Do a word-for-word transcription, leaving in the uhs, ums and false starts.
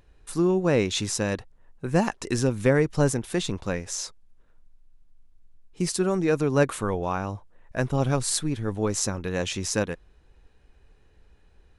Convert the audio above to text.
flew away, she said, "That is a very pleasant fishing place." He stood on the other leg for a while, and thought how sweet her voice sounded as she said it.